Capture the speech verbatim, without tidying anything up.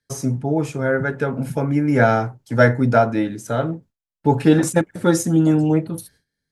assim, poxa, o Harry vai ter algum familiar que vai cuidar dele, sabe? Porque ele sempre foi esse menino muito